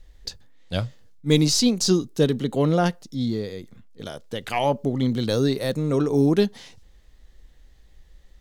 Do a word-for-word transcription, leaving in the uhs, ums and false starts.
Ja. Men i sin tid, da det blev grundlagt i, eller da Graverboligen blev lavet i atten nul otte,